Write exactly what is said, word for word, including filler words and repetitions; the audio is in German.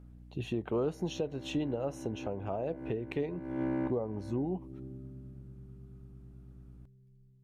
Die vier größten Städte Chinas sind Shanghai, Peking, Guangzhou